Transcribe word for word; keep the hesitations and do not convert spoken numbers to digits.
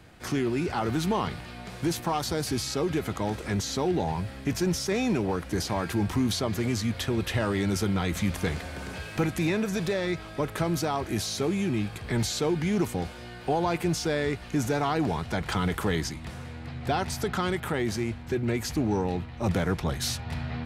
clearly out of his mind. This process is so difficult and so long, it's insane to work this hard to improve something as utilitarian as a knife, you'd think. But at the end of the day, what comes out is so unique and so beautiful, all I can say is that I want that kind of crazy. That's the kind of crazy that makes the world a better place.